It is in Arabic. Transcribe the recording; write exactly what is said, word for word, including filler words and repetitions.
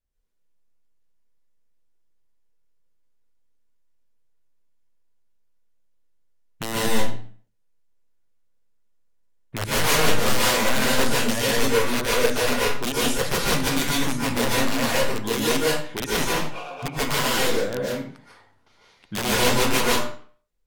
ولسه